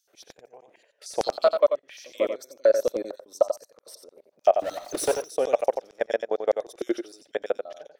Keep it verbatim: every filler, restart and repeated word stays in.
niște eroi sordi și stare să nu refuzase. Da, să se foarte vehement, voi doar construi și să depinde de